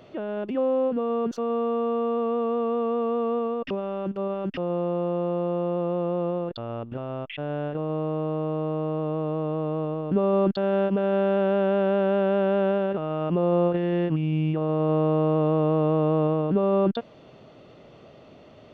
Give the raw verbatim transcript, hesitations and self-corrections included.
Radio Monster. The shadow. Montemer. Amore mio. Monte